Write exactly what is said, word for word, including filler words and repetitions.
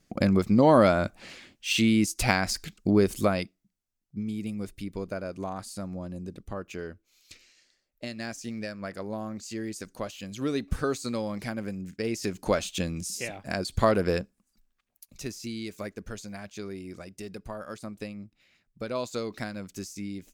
And with Nora, she's tasked with like meeting with people that had lost someone in the departure and asking them like a long series of questions, really personal and kind of invasive questions yeah. as part of it, to see if like the person actually like did depart or something, but also kind of to see if